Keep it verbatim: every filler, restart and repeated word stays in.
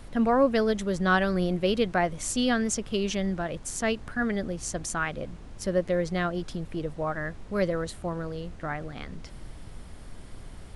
Tamboro village was not only invaded by the sea on this occasion, but its site permanently subsided, so that there is now eighteen feet of water where there was formerly dry land.